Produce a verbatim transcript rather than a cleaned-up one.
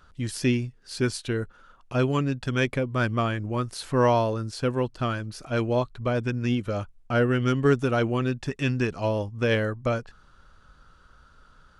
You see, sister, I wanted to make up my mind once for all, and several times I walked by the Neva. I remember that I wanted to end it all there, but